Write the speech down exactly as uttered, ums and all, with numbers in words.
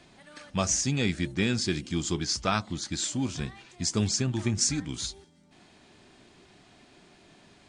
mas sim a evidência de que os obstáculos que surgem estão sendo vencidos.